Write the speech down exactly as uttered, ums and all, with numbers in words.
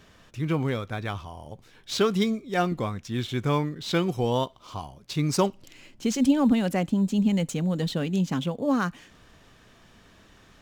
听众朋友大家好，收听央广即时通，生活好轻松。其实听众朋友在听今天的节目的时候一定想说，哇，